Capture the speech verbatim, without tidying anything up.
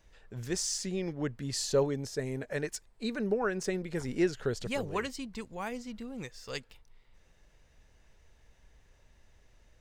This scene would be so insane, and it's even more insane because he is Christopher Yeah, Lee. What does he do? Why is he doing this? Like,